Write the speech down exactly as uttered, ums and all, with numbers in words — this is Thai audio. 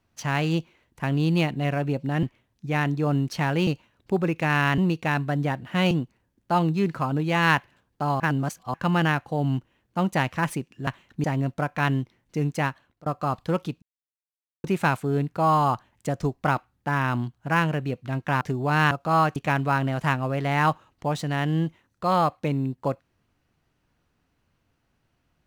ใช้ทางนี้เนี่ยในระเบียบนั้นยานยนต์ชาลีผู้บริการมีการบัญญัติให้ต้องยื่นขออนุญาตต่อการคมนาคมต้องจ่ายค่าสิทธิ์และมีจ่ายเงินประกันจึงจะประกอบธุรกิจผู้ที่ฝ่าฝืนก็จะถูกปรับตามร่างระเบียบดังกล่าวถือว่าก็มีการวางแนวทางเอาไว้แล้วเพราะฉะนั้นก็เป็นกฎ